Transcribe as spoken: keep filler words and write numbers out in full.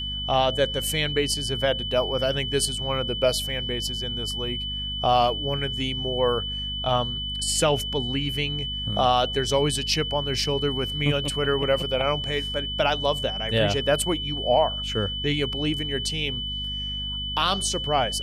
uh, that the fan bases have had to deal with. I think this is one of the best fan bases in this league. Uh, one of the more um, self-believing. Hmm. Uh, there's always a chip on their shoulder with me on Twitter or whatever that I don't pay, but but I love that. I yeah. appreciate it. That's what you are. Sure. That you believe in your team. I'm surprised.